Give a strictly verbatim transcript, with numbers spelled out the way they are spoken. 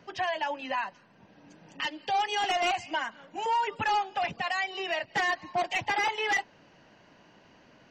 lucha de la unidad. Antonio Ledesma muy pronto estará en libertad, porque estará en libertad